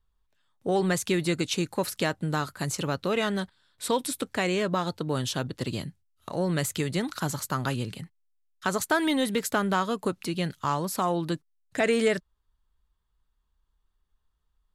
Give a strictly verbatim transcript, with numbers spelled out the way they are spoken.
Ол Мәскеудегі Чайковский атындағы консерваторияны Солтүстік Корея бағыты бойынша бітірген. Ол Мәскеуден Қазақстанға келген. Қазақстан мен Өзбекстандағы көптеген алыс ауылды корейлер